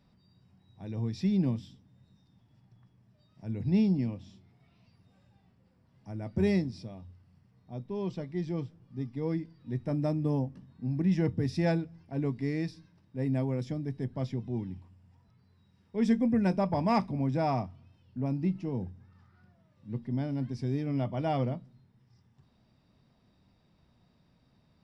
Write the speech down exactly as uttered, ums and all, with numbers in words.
a los vecinos, a los niños, a la prensa, a todos aquellos de que hoy le están dando un brillo especial a lo que es la inauguración de este espacio público. Hoy se cumple una etapa más, como ya lo han dicho los que me han antecedido en la palabra,